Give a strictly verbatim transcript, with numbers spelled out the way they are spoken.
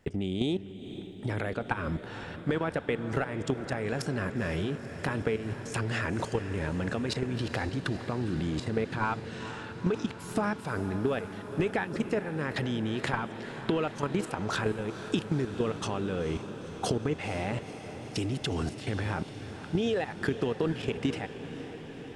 นี้อย่างไรก็ตามไม่ว่าจะเป็นแรงจูงใจลักษณะไหนการไปสังหารคนเนี่ยมันก็ไม่ใช่วิธีการที่ถูกต้องอยู่ดีใช่ไหมครับไม่อีกฝากฝั่งหนึ่งด้วยในการพิจารณาคดีนี้ครับตัวละครที่สำคัญเลยอีกหนึ่งตัวละครเลยคงไม่แพ้เจนนี่โจนส์ใช่ไหมครับนี่แหละคือตัวต้นเหตุที่แท้